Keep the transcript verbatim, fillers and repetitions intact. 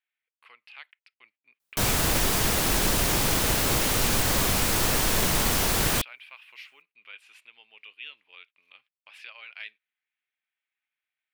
Kontakt und einfach verschwunden, weil sie es nicht mehr moderieren wollten, ne? Was ja auch ein